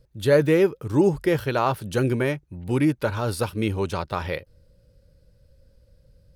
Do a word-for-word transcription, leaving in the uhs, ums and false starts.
جے دیو روح کے خلاف جنگ میں بری طرح زخمی ہو جاتا ہے۔